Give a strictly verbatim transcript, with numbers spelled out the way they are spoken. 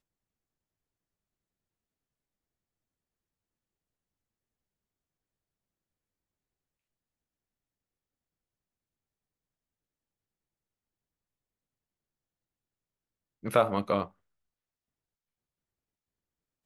فاهمك اه.